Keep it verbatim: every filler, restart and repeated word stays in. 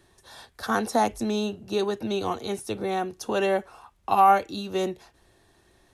Contact me, get with me on Instagram, Twitter, or even